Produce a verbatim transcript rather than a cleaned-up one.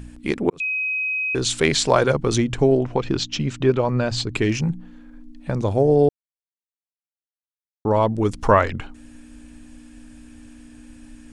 It was his face light up as he told what his chief did on this occasion, and the whole throbbed with pride.